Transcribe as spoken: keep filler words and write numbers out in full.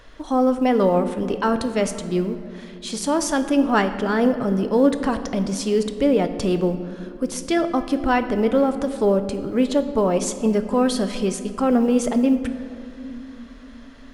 hall of Melor from the outer vestibule, she saw something white lying on the old cut and disused billiard table, which still occupied the middle of the floor till Richard Boyce, in the course of his economies and imp